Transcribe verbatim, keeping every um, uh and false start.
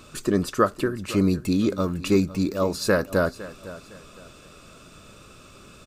Instructor Jimmy D of J D L set dot